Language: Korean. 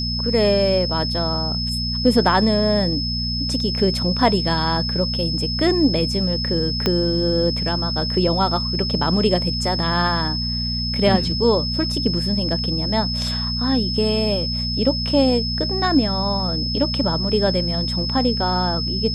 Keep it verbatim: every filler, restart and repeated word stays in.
그래, 맞아. 그래서 나는 솔직히 그 정파리가 그렇게 이제 끝맺음을 그, 그 드라마가, 그 영화가 그렇게 마무리가 됐잖아. 음, 그래가지고 솔직히 무슨 생각했냐면, 아, 이게 이렇게 끝나면, 이렇게 마무리가 되면 정파리가 이게